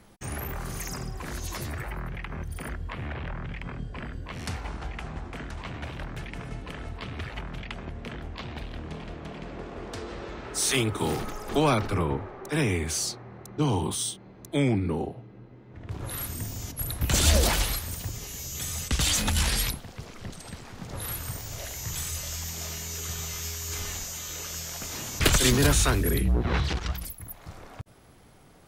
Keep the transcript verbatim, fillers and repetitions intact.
Cinco, cuatro, tres, dos, uno. Primera sangre.